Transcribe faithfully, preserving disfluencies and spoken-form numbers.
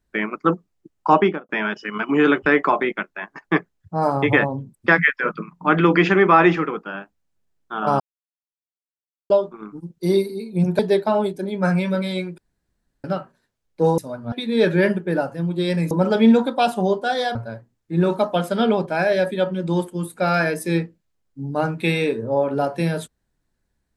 पे, मतलब कॉपी करते हैं वैसे, मैं मुझे लगता है कॉपी करते हैं। हाँ ठीक है, हाँ क्या कहते हो तुम? और लोकेशन भी बाहर ही शूट होता है। हाँ। हाँ। हम्म। मतलब ये- इनका देखा हूँ, इतनी महंगी महंगी इंक है ना, तो समझ में फिर ये रेंट पे लाते हैं, मुझे ये नहीं मतलब इन लोग के पास होता है या होता है, इन लोग का पर्सनल होता है या फिर अपने दोस्त वोस्त का ऐसे मांग के और लाते हैं।